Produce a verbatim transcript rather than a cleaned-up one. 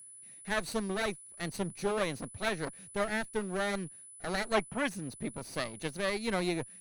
have some life and some joy and some pleasure. They're often run a lot like prisons, people say. Just, you know, you